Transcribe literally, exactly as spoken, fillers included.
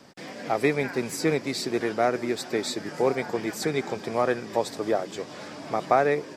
Avevo intenzione, dissi, di rivelarvi io stesso e di pormi in condizione di continuare il vostro viaggio, ma pare